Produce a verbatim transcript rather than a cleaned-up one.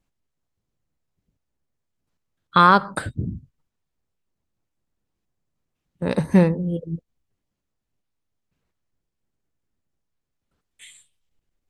आँख। हम्म,